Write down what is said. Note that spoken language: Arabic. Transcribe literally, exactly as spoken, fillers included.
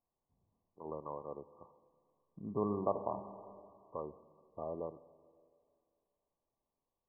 الله ينور عليك، صح. دول الأربعة. طيب تعالى